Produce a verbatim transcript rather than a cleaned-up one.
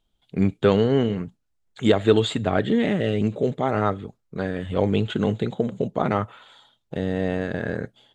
Então, e a velocidade é incomparável, né? Realmente não tem como comparar. É,